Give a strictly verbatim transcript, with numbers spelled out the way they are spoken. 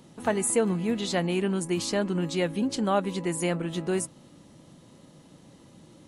faleceu no Rio de Janeiro, nos deixando no dia vinte e nove de dezembro de dois mil e